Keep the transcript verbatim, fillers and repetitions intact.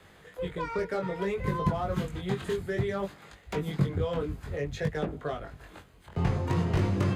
You can click on the link in the bottom of the YouTube video and you can go and, and check out the product.